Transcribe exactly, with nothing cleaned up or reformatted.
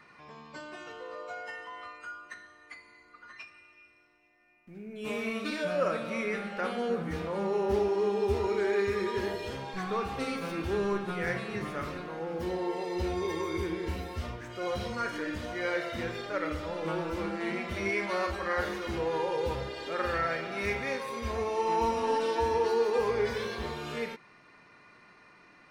Не я один тому виной, что ты сегодня не со мной, что наше счастье стороной мимо прошло ранней весной.